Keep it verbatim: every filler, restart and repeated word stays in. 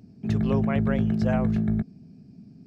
To blow my brains out.